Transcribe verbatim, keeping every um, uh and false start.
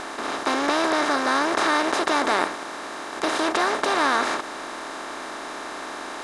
and may live a long time together. If you don't get off,